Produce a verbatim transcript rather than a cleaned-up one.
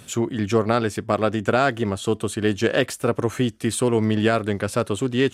Su Il Giornale si parla di Draghi, ma sotto si legge extra profitti, solo un miliardo incassato su dieci.